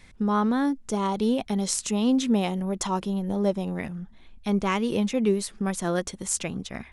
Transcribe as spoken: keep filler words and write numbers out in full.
Mama, Daddy, and a strange man were talking in the living room, and Daddy introduced Marcella to the stranger.